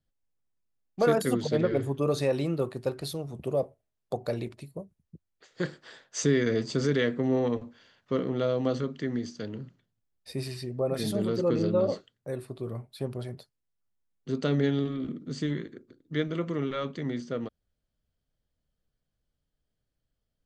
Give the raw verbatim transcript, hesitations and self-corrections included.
Bueno, Sí, te esto suponiendo que el gustaría. futuro sea lindo, ¿qué tal que es un futuro apocalíptico? Sí, de hecho sería como por un lado más optimista, ¿no? Sí, sí, sí. Bueno, si es un Viendo las futuro cosas más. lindo, el futuro, cien por ciento. Yo también, sí, viéndolo por un lado optimista,